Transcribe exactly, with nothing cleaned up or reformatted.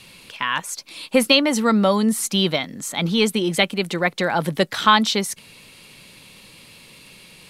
cast. His name is Ramon Stevens, and he is the executive director of The Conscious